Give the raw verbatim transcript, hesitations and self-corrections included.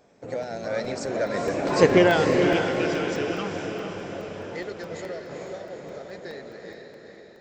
Que van a venir seguramente. ¿Se espera